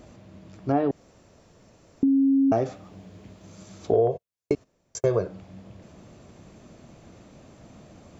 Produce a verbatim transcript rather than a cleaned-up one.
nine five four eight seven.